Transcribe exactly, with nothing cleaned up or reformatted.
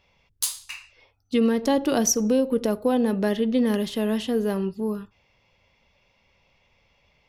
Jumatatu asubuhi kutakuwa na baridi na rasharasha za mvua.